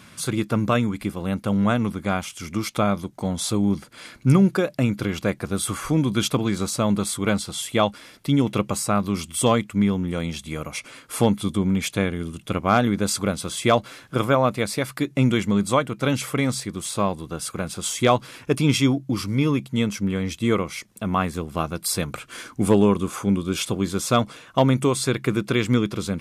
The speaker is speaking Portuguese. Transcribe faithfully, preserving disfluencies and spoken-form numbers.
Seria também o equivalente a um ano de gastos do Estado com saúde. Nunca, em três décadas, o Fundo de Estabilização da Segurança Social tinha ultrapassado os dezoito mil milhões de euros. Fonte do Ministério do Trabalho e da Segurança Social revela à T S F que, em dois mil e dezoito, a transferência do saldo da Segurança Social atingiu os mil e quinhentos milhões de euros, a mais elevada de sempre. O valor do Fundo de Estabilização aumentou cerca de três mil e trezentos